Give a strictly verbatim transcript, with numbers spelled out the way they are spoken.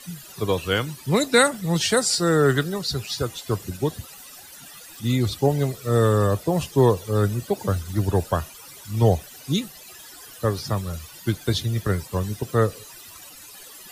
Продолжаем. Ну и да, вот сейчас э, вернемся в шестьдесят четвёртый год и вспомним э, о том, что э, не только Европа, но и та же самая, точнее неправильно сказал, не только